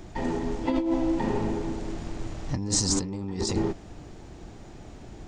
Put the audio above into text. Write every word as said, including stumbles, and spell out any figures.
And this is the new music.